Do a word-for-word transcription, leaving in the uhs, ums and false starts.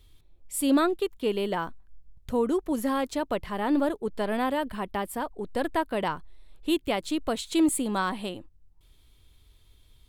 सीमांकित केलेला, थोडुपुझआच्या पठारांवर उतरणाऱ्या घाटाचा उतरता कडा ही त्याची पश्चिम सीमा आहे.